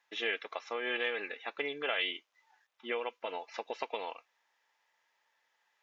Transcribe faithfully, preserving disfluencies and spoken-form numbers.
じゅうとかそういうレベルでひゃくにんぐらいヨーロッパのそこそこの